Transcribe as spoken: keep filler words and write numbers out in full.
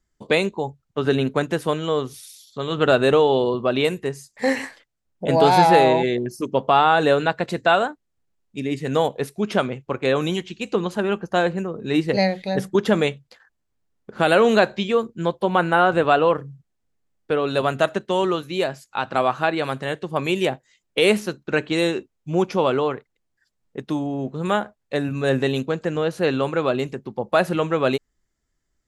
penco, los delincuentes son los, son los verdaderos valientes. Entonces Wow. eh, su papá le da una cachetada y le dice, no, escúchame, porque era un niño chiquito, no sabía lo que estaba diciendo. Le dice, Claro, claro. escúchame, jalar un gatillo no toma nada de valor, pero levantarte todos los días a trabajar y a mantener tu familia, eso requiere mucho valor. Eh, Tu, ¿cómo se llama? El, el delincuente no es el hombre valiente, tu papá es el hombre valiente.